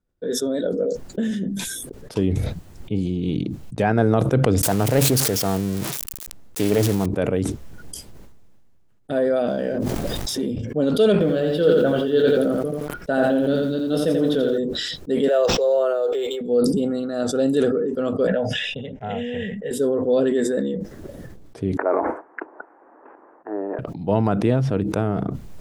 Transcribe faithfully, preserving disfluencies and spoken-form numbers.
Eso me la verdad. Sí. Y ya en el norte, pues están los regios, que son Tigres y Monterrey. Ahí va, ahí va. Sí. Bueno, todo lo que me ha dicho, la mayoría lo conozco. O sea, no, no, no, no sé mucho de, de qué lado son o qué equipos tienen, nada. Solamente los conozco de nombre. Ah, okay. Eso por favor que se anime. Sí, claro. Eh, bueno, Matías, ahorita